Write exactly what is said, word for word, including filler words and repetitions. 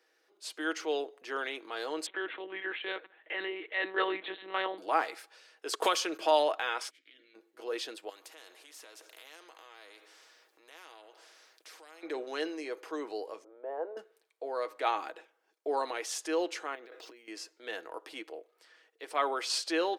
spiritual journey, my own spiritual leadership, and a, and really just in my own life. This question Paul asked in Galatians one ten, he says, am I now trying to win the approval of men or of God? Or am I still trying to please men or people? If I were still